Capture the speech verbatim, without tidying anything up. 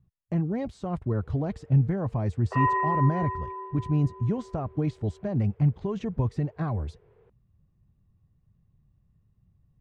And Ramp software collects and verifies receipts automatically, which means you'll stop wasteful spending and close your books in hours